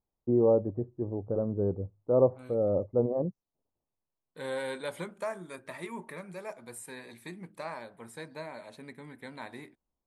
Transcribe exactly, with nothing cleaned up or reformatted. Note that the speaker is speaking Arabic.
ايوه ديتكتيف وكلام زي ده، تعرف أيوة. آه، افلام يعني. آه، الافلام بتاع التحقيق والكلام ده لا، بس الفيلم بتاع باراسايت ده عشان نكمل كلامنا عليه.